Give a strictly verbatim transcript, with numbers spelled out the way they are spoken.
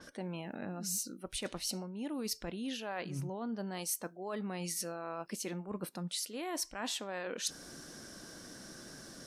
яхтами с, вообще по всему миру, из Парижа, из mm-hmm. Лондона, из Стокгольма, из Екатеринбурга в том числе, спрашивая, что...